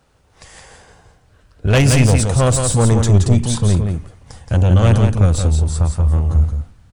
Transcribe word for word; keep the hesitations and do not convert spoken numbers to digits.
Laziness casts one into a deep sleep, and an idle person will suffer hunger.